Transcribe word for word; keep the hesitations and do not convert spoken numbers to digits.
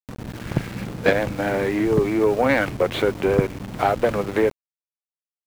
then uh, you, you'll win. But said, uh, I've been with the Vietnam